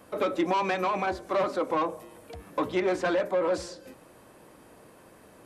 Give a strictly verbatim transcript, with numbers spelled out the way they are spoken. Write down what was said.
Το τιμόμενό μας πρόσωπο, ο κύριος Αλέπορος,